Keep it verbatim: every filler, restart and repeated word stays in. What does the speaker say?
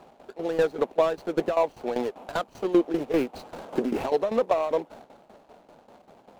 only as it applies to the golf swing. It absolutely hates to be held on the bottom,